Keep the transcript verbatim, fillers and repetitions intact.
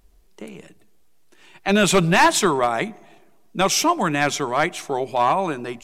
dead. And as a Nazirite, now some were Nazirites for a while and they